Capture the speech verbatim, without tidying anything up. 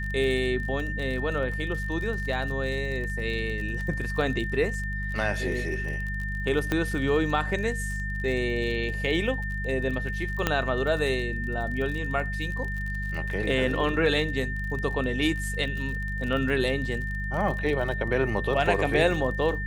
eh, bon, eh, bueno, el Halo Studios ya no es el trescientos cuarenta y tres. Ah, sí, eh, sí, sí. Halo Studios subió imágenes de Halo, eh, del Master Chief con la armadura de la Mjolnir Mark cinco. Okay, en no, Unreal Engine, junto con Elites en, en Unreal Engine. Ah, ok, van a cambiar el motor. Van a cambiar fin. el motor.